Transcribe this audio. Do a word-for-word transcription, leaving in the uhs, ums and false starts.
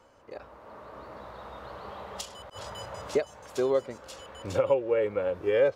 Yeah. Yep, still working. No way, man. Yes.